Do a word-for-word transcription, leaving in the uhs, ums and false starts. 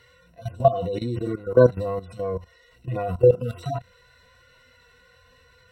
as well. They use them in the red zone, so, you know, the, the